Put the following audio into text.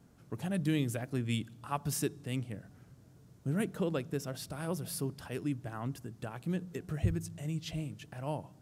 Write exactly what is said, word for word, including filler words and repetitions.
We're kind of doing exactly the opposite thing here. When we write code like this, our styles are so tightly bound to the document, it prohibits any change at all.